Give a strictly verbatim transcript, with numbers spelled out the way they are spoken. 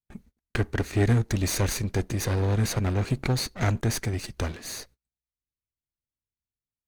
que prefiere utilizar sintetizadores analógicos antes que digitales.